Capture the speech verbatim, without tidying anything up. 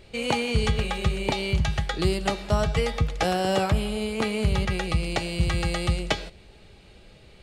لنقطة التعين